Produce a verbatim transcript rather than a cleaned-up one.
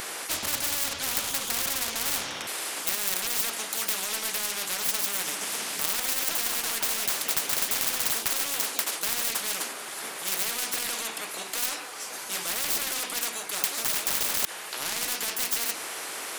కుక్క, ఈ మహేష్ కుక్క ఆయన గతి